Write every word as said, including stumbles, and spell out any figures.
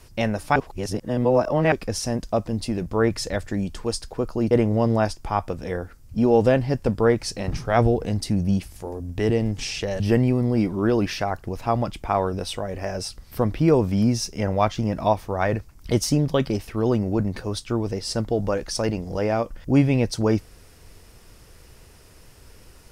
and the final is it and will automatic ascent up into the brakes after you twist quickly, getting one last pop of air. You will then hit the brakes and travel into the Forbidden Shed. Genuinely really shocked with how much power this ride has. From P O Vs and watching it off-ride, it seemed like a thrilling wooden coaster with a simple but exciting layout, weaving its way